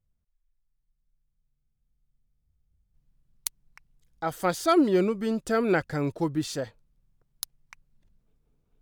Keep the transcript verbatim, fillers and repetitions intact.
Afasa mmienu bi ntam na kanko bi hyɛ.